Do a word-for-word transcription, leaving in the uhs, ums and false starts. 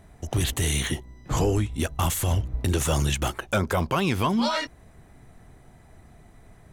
ook weer tegen. Gooi je afval in de vuilnisbak. Een campagne van...